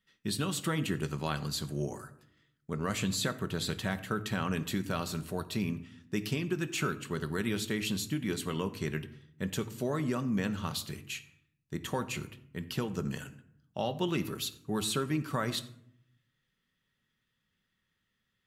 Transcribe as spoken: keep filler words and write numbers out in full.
is no stranger to the violence of war. When Russian separatists attacked her town in two thousand fourteen, they came to the church where the radio station studios were located and took four young men hostage. They tortured and killed the men, all believers who were serving Christ